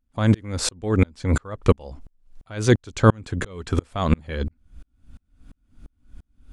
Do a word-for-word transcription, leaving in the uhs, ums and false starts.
Finding the subordinates incorruptible, Isaac determined to go to the fountainhead.